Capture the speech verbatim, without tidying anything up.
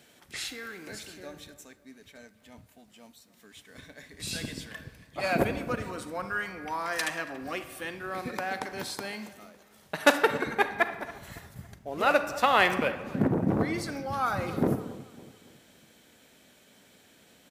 Sharing this. There's some dumb shits like me that try to jump full jumps in first try. Second try. Yeah, if anybody was wondering why I have a white fender on the back of this thing. Well, not at the time, but... The reason why